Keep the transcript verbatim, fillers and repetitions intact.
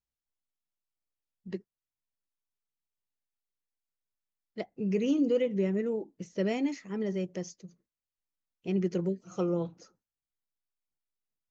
بت... لا، جرين دول اللي بيعملوا السبانخ عاملة زي الباستو، يعني بيضربوه في الخلاط.